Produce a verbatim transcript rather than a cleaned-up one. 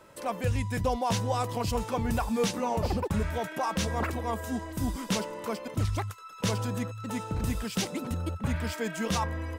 La vérité dans ma voix, tranchante comme une arme blanche. Ne me prends pas pour un, pour un fou, fou. Quand je, quand je, quand je te dis, dis, dis que je dis que je fais du rap,